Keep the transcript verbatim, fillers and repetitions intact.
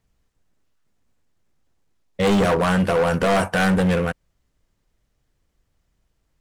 Ey, aguanta, aguanta bastante, mi hermano.